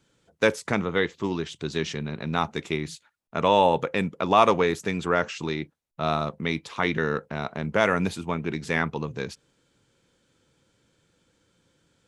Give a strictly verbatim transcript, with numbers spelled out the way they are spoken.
that's kind of a very foolish position and, and not the case at all. But in a lot of ways, things are actually uh, made tighter uh, and better. And this is one good example of this.